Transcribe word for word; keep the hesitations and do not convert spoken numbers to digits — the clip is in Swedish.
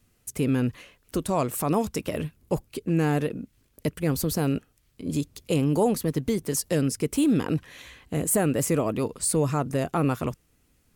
till en totalfanatiker. Och när ett program som sen gick en gång som heter Beatles önsketimmen eh, sändes i radio, så hade Anna-Charlotte